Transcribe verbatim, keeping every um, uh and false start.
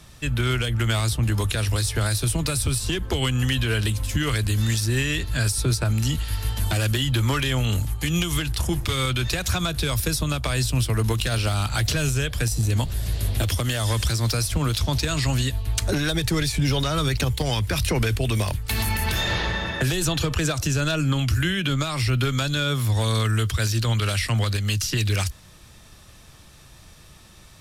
de l'agglomération du Bocage-Bressuire se sont associés pour une nuit de la lecture et des musées ce samedi à l'abbaye de Mauléon. Une nouvelle troupe de théâtre amateur fait son apparition sur le Bocage à, à Clazet précisément. La première représentation le trente et un janvier. La météo à l'issue du journal avec un temps perturbé pour demain. Les entreprises artisanales n'ont plus de marge de manœuvre. Le président de la Chambre des métiers et de l'artisanat